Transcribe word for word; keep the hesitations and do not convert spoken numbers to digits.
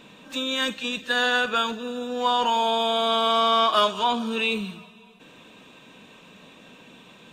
أوتي كتابه وراء ظهره